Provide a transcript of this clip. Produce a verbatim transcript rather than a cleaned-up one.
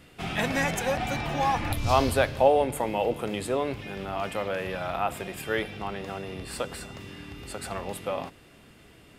And that's it for Quokka. I'm Zach Pole, I'm from uh, Auckland, New Zealand, and uh, I drive a uh, R thirty-three nineteen ninety-six, six hundred horsepower.